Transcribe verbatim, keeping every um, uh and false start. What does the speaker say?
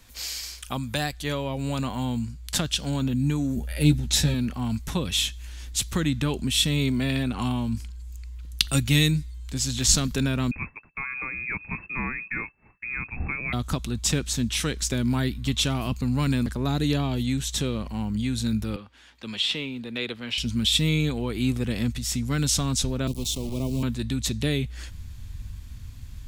I'm back, yo. I want to um touch on the new Ableton um Push. It's a pretty dope machine, man. Um again, this is just something that I'm a couple of tips and tricks that might get y'all up and running. Like a lot of y'all are used to um using the the machine, the Native Instruments machine, or either the M P C Renaissance or whatever. So what I wanted to do today